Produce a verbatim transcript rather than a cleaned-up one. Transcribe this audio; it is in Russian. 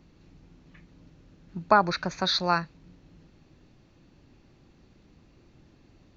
бабушка сошла